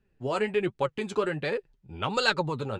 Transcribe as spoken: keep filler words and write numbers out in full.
వారంటీని పట్టించుకోరంటే నమ్మలేకపోతున్నాను.